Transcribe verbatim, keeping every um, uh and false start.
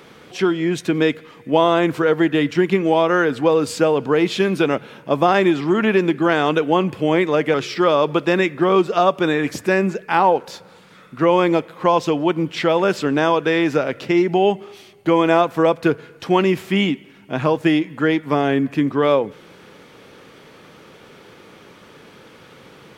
used to make wine for everyday drinking water as well as celebrations. And a, a vine is rooted in the ground at one point like a shrub, but then it grows up and it extends out, growing across a wooden trellis or nowadays a cable going out for up to twenty feet. A healthy grapevine can grow.